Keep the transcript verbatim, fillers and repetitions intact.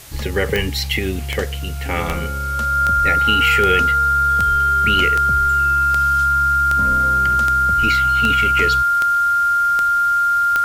The reference to Turkey Tom, that he should be it. He, he should just